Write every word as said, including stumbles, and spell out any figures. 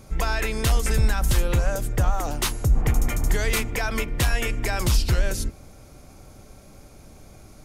Body knows and I feel left out. Girl, you got me down, you got me stressed.